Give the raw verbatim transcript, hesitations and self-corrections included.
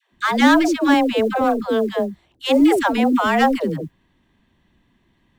അനാവശ്യമായ പേപ്പർ വർക്കുകൾക്ക് എന്റെ സമയം പാഴാക്കരുത്.